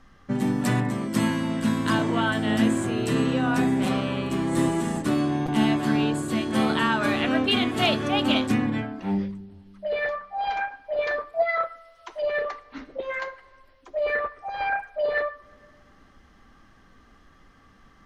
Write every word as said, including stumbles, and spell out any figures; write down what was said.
I wanna see your face every single hour. And repeat it, Fate, take it.